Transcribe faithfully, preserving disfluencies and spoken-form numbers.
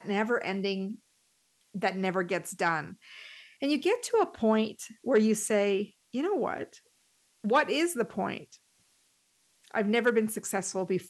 never ending, that never gets done. And you get to a point where you say, you know what? What is the point? I've never been successful before.